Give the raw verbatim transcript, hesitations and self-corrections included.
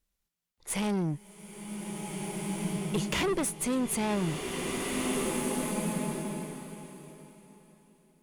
Zählen. Ich kann bis zehn zählen.